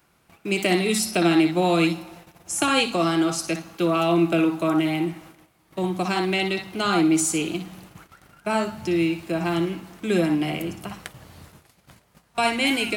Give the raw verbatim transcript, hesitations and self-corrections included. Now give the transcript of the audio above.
Miten ystäväni voi? Saiko hän ostettua ompelukoneen? Onko hän mennyt naimisiin? Välttyikö hän lyönneiltä? Vai menikö